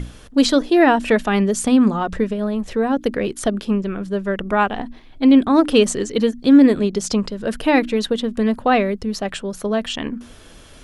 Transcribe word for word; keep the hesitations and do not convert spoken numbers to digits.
We shall hereafter find the same law prevailing throughout the great subkingdom of the vertebrata, and in all cases it is eminently distinctive of characters which have been acquired through sexual selection.